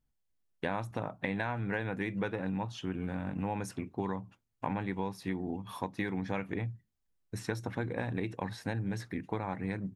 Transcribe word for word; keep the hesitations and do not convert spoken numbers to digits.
يعني يا اسطى اي نعم، ريال مدريد بدأ الماتش بال- ان هو ماسك الكوره وعمال يباصي وخطير ومش عارف ايه. بس يا اسطى فجأة لقيت ارسنال ماسك الكوره على الريال